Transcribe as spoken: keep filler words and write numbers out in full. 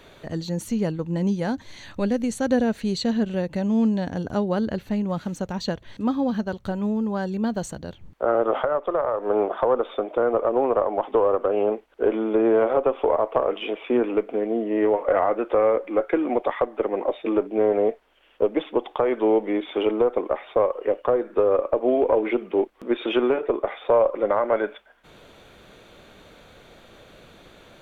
الجنسية اللبنانية، والذي صدر في شهر كانون الأول ألفين وخمسة عشر. ما هو هذا القانون ولماذا صدر؟ الحقيقة طلع من حوالي سنتين القانون رقم واحد وأربعين اللي هدفه إعطاء الجنسية اللبنانية وإعادتها لكل متحضر من أصل لبناني بيثبت قيده بسجلات الإحصاء، يعني قيد أبوه أو جده بسجلات الإحصاء اللي انعملت